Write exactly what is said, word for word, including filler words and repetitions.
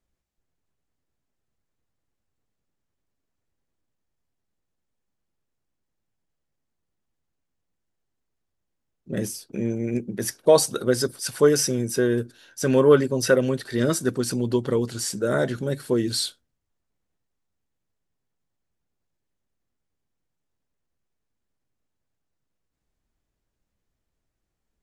Mas, hum, mas qual cida- mas você foi assim, você, você morou ali quando você era muito criança, depois você mudou para outra cidade, como é que foi isso?